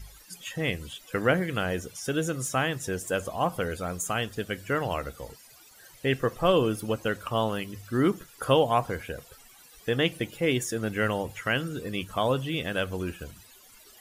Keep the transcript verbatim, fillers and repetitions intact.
changed to recognize citizen scientists as authors on scientific journal articles. They propose what they're calling group co-authorship. They make the case in the journal Trends in Ecology and Evolution.